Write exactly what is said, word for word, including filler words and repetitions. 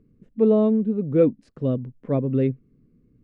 Belong to the Goats Club, probably.